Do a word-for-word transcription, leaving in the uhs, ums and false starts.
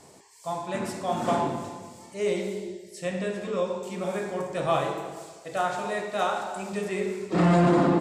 Complex compound. এই সেন্টেন্সগুলো কিভাবে করতে হয় এটা আসলে একটা ইংরেজির